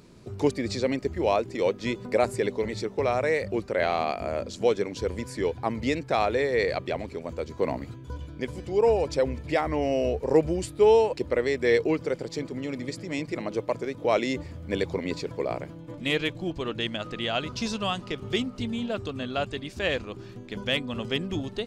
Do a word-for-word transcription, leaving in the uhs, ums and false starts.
Costi decisamente più alti oggi, grazie all'economia circolare, oltre a svolgere un servizio ambientale abbiamo anche un vantaggio economico. Nel futuro c'è un piano robusto che prevede oltre trecento milioni di investimenti, la maggior parte dei quali nell'economia circolare. Nel recupero dei materiali ci sono anche ventimila tonnellate di ferro che vengono vendute